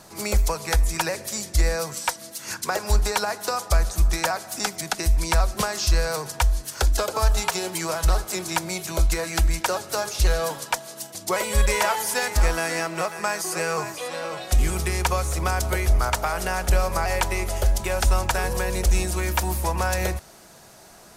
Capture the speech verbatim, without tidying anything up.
Me forget the lucky girls. My mood they light up, I today active, you take me out my shell. Top of the game, you are not in the middle, girl, you be top top shell. When you dey upset, girl, I am not myself. You dey boss in my brain, my panadol, my headache. Girl, sometimes many things way food for my head.